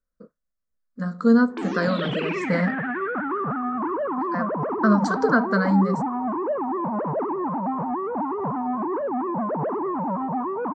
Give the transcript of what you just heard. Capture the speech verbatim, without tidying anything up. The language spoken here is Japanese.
なくなってたような気がして。なんかあの、ちょっとだったらいいんです。